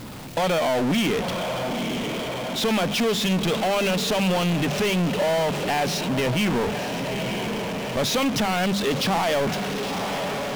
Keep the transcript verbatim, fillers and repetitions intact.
honor are weird. Some are choosing to honor someone they think of as their hero. But sometimes a child